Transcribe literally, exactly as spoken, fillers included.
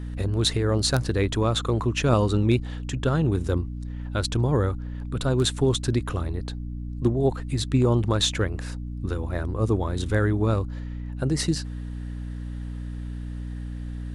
Em was here on Saturday to ask Uncle Charles and me to dine with them, as tomorrow, but I was forced to decline it. The walk is beyond my strength, though I am otherwise very well, and this is